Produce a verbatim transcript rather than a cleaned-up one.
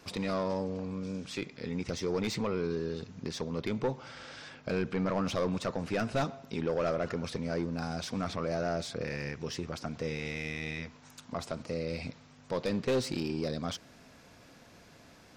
Hemos tenido un, sí, el inicio ha sido buenísimo, el, el segundo tiempo. El primer gol nos ha dado mucha confianza y luego la verdad que hemos tenido ahí unas, unas oleadas eh, pues sí, bastante, bastante potentes y además